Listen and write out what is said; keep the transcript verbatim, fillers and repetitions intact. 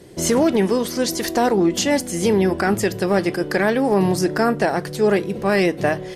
Сегодня вы услышите вторую часть зимнего концерта Вадика Королева, музыканта, актера и поэта.